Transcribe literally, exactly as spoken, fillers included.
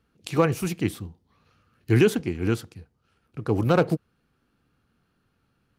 기관이 수십 개 있어. 열여섯 개, 열여섯 개. 그러니까 우리나라 국,